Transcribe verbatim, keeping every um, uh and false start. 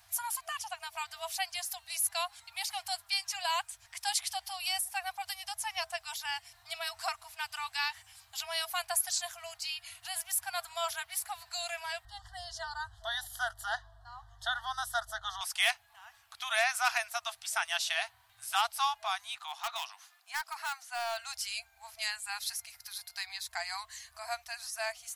co nas otacza tak naprawdę, bo wszędzie jest tu blisko. Mieszkam tu od pięciu lat. Ktoś, kto tu jest, tak naprawdę nie docenia tego, że nie mają korków na drogach, że mają fantastycznych ludzi, że jest blisko nad morze, blisko w góry, mają piękne jeziora. To jest serce, no. Czerwone serce gorzówskie, tak, które zachęca do wpisania się. Za co pani kocha Gorzów? Ja kocham za ludzi, głównie za wszystkich, którzy tutaj mieszkają. Kocham też za historię.